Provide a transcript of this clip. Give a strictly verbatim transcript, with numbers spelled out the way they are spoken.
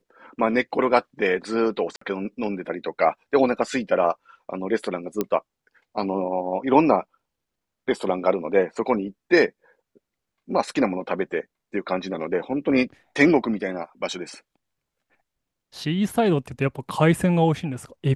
まあ寝っ転がってずーっとお酒を飲んでたりとか、で、お腹空いたら、あの、レストランがずっと、あのー、いろんなレストランがあるので、そこに行って、まあ好きなものを食べてっていう感じなので、本当に天国みたいな場所です。シーサイドって言ってやっぱ海鮮が美味しいんですか？エ